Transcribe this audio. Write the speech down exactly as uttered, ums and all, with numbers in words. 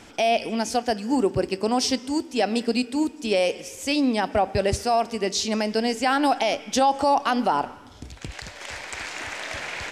È una sorta di guru perché conosce tutti, è amico di tutti e segna proprio le sorti del cinema indonesiano. È Joko Anwar.